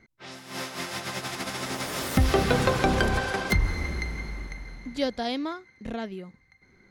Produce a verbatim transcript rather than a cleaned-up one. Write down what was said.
J M Radio.